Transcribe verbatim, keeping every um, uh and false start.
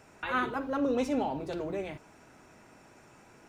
อ่ะแล้วแล้วมึงไม่ใช่หมอมึงจะรู้ได้ไง